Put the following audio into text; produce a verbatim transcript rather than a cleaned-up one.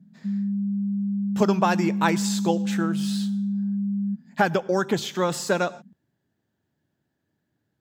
put them by the ice sculptures, had the orchestra set up